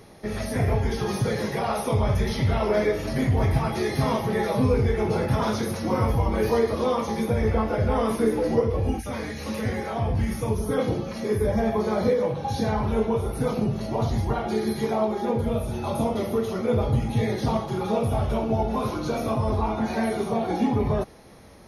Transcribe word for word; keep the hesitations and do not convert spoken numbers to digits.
No bitch respect to God, so my dick, she got ready. Big boy confident, confident, a hood nigga but conscious. Where I'm from, they break the lunch, cause they ain't got that nonsense. Work the hoops, I ain't can it all be so simple. Is it heaven or hell? Shaolin was a temple. While she's rap niggas get out with your guts. I'm talking French vanilla, pecan, chocolate, deluxe. I don't want much, but just to unlock these angels of the universe.